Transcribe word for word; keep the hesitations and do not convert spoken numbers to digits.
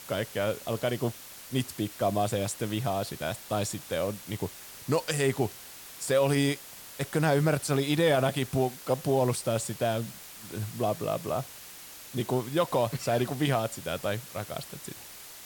kaikkea, alkaa niinku nitpikkaamaan se ja sitten vihaa sitä, tai sitten on niinku, no hei kun se oli, etkö nää ymmärrä, että se oli ideanakin pu- puolustaa sitä, bla bla bla. Niinku joko sä niinku vihaat sitä tai rakastat sitä.